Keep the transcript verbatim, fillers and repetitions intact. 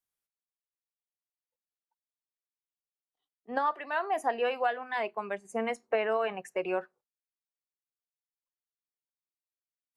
No, primero me salió igual una de conversaciones, pero en exterior.